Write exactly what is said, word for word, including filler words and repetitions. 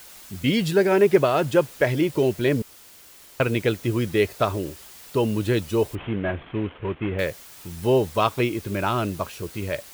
بیج لگانے کے بعد جب پہلی کونپلیں باہر نکلتی ہوئی دیکھتا ہوں تو مجھے جو خوشی محسوس ہوتی ہے وہ واقعی اطمینان بخش ہوتی ہے۔